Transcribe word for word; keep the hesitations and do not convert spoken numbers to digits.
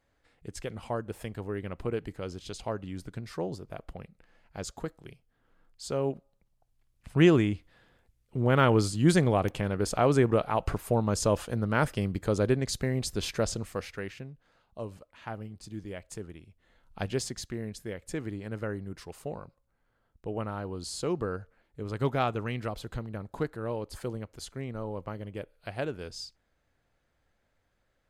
it's getting hard to think of where you're going to put it because it's just hard to use the controls at that point as quickly. So really, when I was using a lot of cannabis, I was able to outperform myself in the math game because I didn't experience the stress and frustration of having to do the activity. I just experienced the activity in a very neutral form. But when I was sober, it was like, oh God, the raindrops are coming down quicker. Oh, it's filling up the screen. Oh, am I going to get ahead of this?